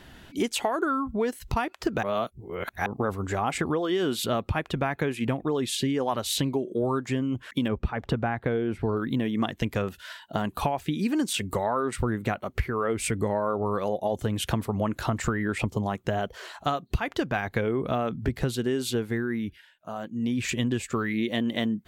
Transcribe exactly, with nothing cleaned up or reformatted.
It's harder with pipe tobacco, uh, Reverend Josh. It really is. Uh, pipe tobaccos, you don't really see a lot of single origin, you know, pipe tobaccos where, you know, you might think of uh, coffee, even in cigars where you've got a Puro cigar where all, all things come from one country or something like that. Uh, pipe tobacco, uh, because it is a very uh, niche industry and, and